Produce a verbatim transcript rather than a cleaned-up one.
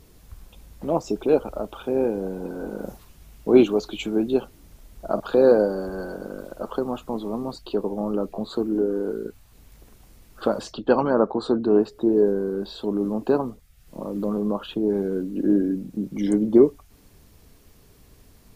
Non, c'est clair. Après, euh, oui, je vois ce que tu veux dire. Après, euh, après, moi, je pense vraiment ce qui rend la console, euh, enfin, ce qui permet à la console de rester euh, sur le long terme euh, dans le marché euh, du, du jeu vidéo,